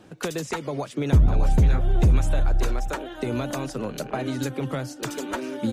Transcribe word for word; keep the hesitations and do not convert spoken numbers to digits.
I couldn't say, but watch me now, now watch me now. Doing my step, I do my step, doing my dance, and all the baddies looking pressed.